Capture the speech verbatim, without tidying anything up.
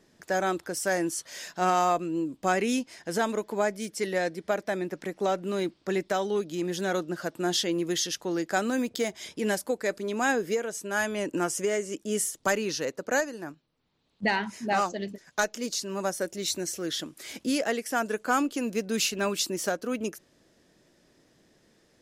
Докторантка Science Пари, замруководителя Департамента прикладной политологии и международных отношений Высшей школы экономики. И, насколько я понимаю, Вера с нами на связи из Парижа. Это правильно? Да, да, а, абсолютно. Отлично, мы вас отлично слышим. И Александр Камкин, ведущий научный сотрудник